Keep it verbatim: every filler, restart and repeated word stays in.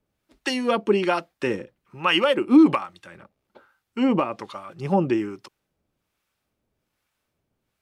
っていうアプリがあって、まあいわゆる Uber みたいな。Uber とか日本でいうと